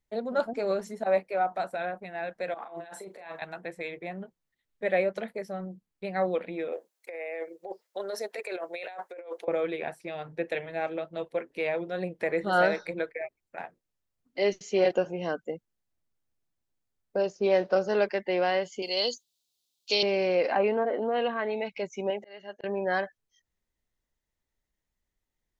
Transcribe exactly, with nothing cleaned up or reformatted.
Hay algunos Ajá. que vos sí sabes qué va a pasar al final, pero aún así te dan ganas de seguir viendo. Pero hay otros que son bien aburridos, que u- uno siente que los mira, pero por obligación de terminarlos, no porque a uno le interese saber qué es lo que va a pasar. Es cierto, fíjate. Pues sí, entonces lo que te iba a decir es que hay uno, de- uno de los animes que sí me interesa terminar,